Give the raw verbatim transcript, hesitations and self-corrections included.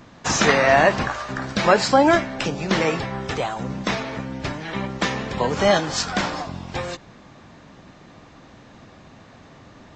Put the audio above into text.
Sit. Mudslinger, can you lay down? Both ends.